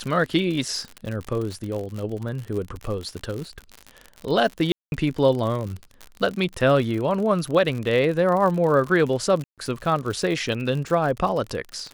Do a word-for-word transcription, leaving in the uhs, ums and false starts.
"Marquise," interposed the old nobleman who had proposed the toast, "let the young people alone. Let me tell you, on one's wedding day there are more agreeable subjects of conversation than dry politics."